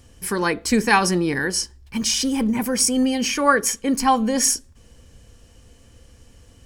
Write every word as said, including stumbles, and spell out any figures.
for like two thousand years. And she had never seen me in shorts until this